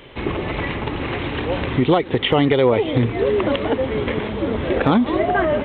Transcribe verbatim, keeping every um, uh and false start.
You'd like to try and get away. Can't?